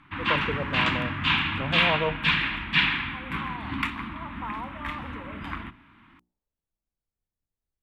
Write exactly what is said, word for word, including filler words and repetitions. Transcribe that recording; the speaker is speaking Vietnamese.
Thế còn trường hợp nào mà nó hay ho không?